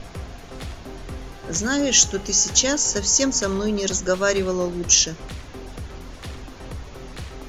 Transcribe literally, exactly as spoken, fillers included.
Знаешь, что ты сейчас совсем со мной не разговаривала лучше.